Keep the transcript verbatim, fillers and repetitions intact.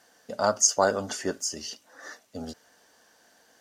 A zweiundvierzig im